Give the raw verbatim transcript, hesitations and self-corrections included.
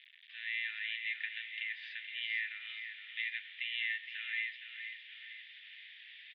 आईने कदम के सभी एराम बेरब्ती है जायज़